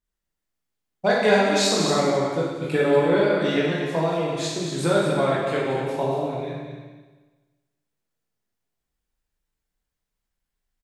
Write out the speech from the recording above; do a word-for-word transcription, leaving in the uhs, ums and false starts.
Ben gelmiştim galiba bir bir kere oraya. Bir yemek falan yemiştim. Güzeldi bari kebabı falan hani.